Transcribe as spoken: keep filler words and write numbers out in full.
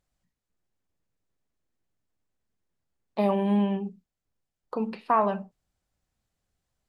É um, como que fala?